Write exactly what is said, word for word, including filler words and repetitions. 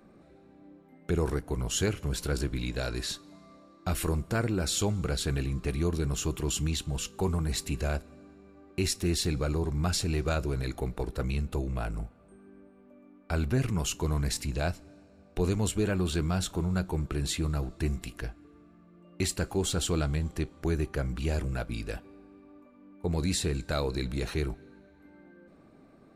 Pero reconocer nuestras debilidades, afrontar las sombras en el interior de nosotros mismos con honestidad, este es el valor más elevado en el comportamiento humano. Al vernos con honestidad, podemos ver a los demás con una comprensión auténtica. Esta cosa solamente puede cambiar una vida. Como dice el Tao del Viajero,